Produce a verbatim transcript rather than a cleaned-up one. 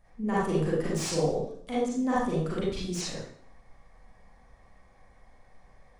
Nothing could console, and nothing could appease her.